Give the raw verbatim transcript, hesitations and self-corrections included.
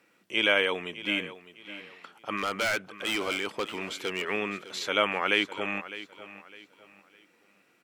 إلى يوم الدين. أما بعد، أيها الإخوة المستمعون، السلام عليكم